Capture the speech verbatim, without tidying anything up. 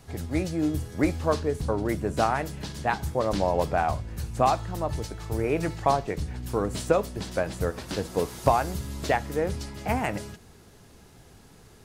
Could reuse, repurpose, or redesign, that's what I'm all about. So I've come up with a creative project for a soap dispenser that's both fun, decorative, and